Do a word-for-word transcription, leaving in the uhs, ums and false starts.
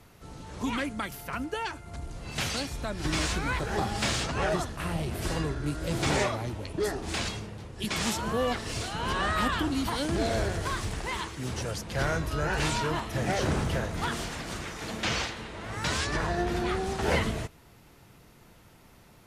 Who made my thunder? First time we met him at the pub, his eye followed me everywhere I went. It was awkward. I had to leave early. You just can't let him build tension, can you?